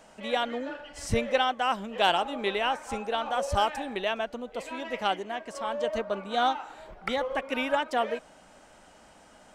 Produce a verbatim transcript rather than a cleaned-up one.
India नूं सिंगरां दा हंगारा भी मिलिया, सिंगरां दा साथ भी मिलिया। मैं तुहानूं तस्वीर दिखा देना, किसान जथेबंदियां दियां तकरीरां चल रही।